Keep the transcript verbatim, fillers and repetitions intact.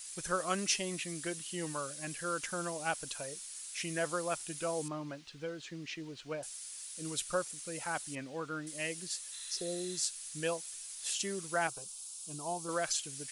With her unchanging good humor and her eternal appetite, she never left a dull moment to those whom she was with, and was perfectly happy in ordering eggs, salays, milk, stewed rabbit, and all the rest of the